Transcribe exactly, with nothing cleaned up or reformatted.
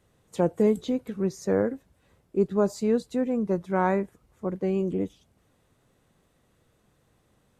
Strategic reserve, it was used during the drive for the English.